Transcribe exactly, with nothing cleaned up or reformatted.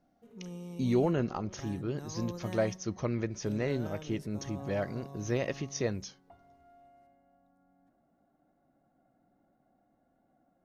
Ionenantriebe sind im Vergleich zu konventionellen Raketentriebwerken sehr effizient.